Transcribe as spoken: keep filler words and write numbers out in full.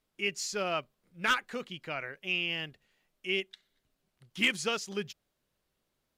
it's uh, not cookie cutter, and it gives us legit